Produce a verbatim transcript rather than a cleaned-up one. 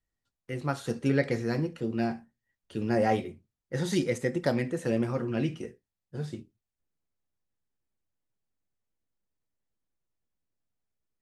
Es más susceptible a que se dañe que una, que una de aire. Eso sí, estéticamente se ve mejor una líquida. Eso sí.